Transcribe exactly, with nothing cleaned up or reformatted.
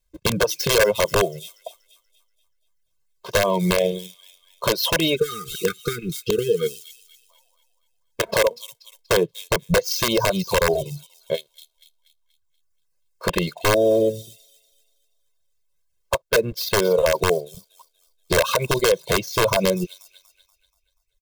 인더스트리얼하고 그 다음에 그 소리가 약간 더러워요. 더러, 네, 메시한 더러움. 네. 그리고 팝벤츠라고 한국에 베이스 하는